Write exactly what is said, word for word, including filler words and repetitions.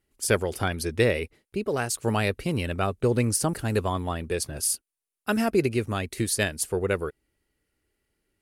Several times a day, people ask for my opinion about building some kind of online business. I'm happy to give my two cents for whatever